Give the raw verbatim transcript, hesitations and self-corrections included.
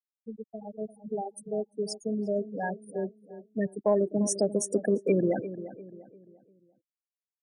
Plattsburgh, Fitchburg, Radford Metropolitan Statistical Area.